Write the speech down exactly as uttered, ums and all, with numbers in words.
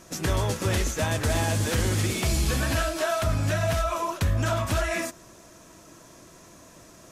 There's no place I'd rather be. No, no, no, no, no place.